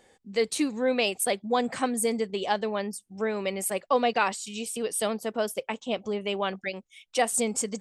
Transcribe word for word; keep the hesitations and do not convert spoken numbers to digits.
the two roommates, like one comes into the other one's room and is like, oh my gosh, did you see what so-and-so posted? I can't believe they want to bring Justin to the